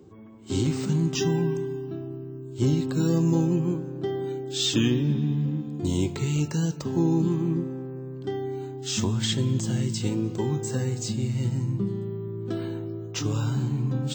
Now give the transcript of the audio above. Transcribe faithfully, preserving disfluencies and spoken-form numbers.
一分钟一个梦，是你给的痛，说声再见不再见，转